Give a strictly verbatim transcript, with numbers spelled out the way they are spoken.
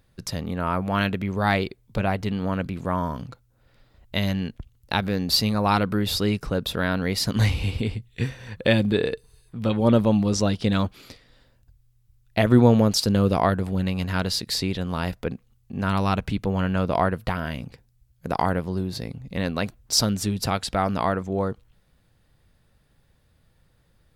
You know, I wanted to be right, but I didn't want to be wrong. And I've been seeing a lot of Bruce Lee clips around recently. and but one of them was like, you know, everyone wants to know the art of winning and how to succeed in life, but not a lot of people want to know the art of dying or the art of losing. And it, like Sun Tzu talks about in The Art of War,